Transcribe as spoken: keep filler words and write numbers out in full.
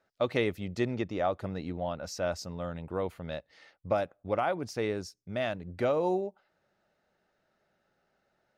okay, if you didn't get the outcome that you want, assess and learn and grow from it. But what I would say is, man, go